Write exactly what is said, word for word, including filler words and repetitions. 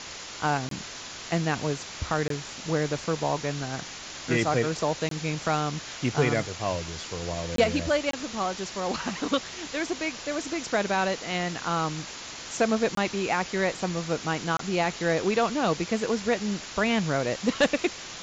Um, and that was part of where the Furbolg and the yeah, soccer played, soul thing came from. He played um, anthropologist for a while there. Yeah, he yeah. played anthropologist for a while. there was a big there was a big spread about it, and um, some of it might be accurate, some of it might not be accurate. We don't know because it was written. Bran wrote it.